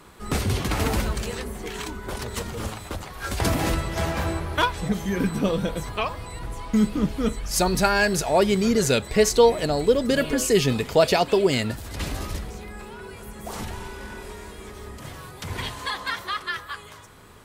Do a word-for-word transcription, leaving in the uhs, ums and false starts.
Sometimes all you need is a pistol and a little bit of precision to clutch out the win.